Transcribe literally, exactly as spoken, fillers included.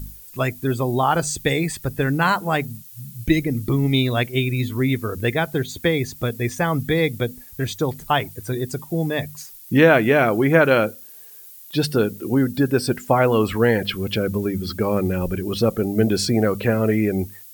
like there's a lot of space, but they're not like big and boomy like eighties reverb. They got their space, but they sound big, but they're still tight. It's a it's a cool mix. Yeah, yeah. We had a just a we did this at Philo's Ranch, which I believe is gone now, but it was up in Mendocino County, and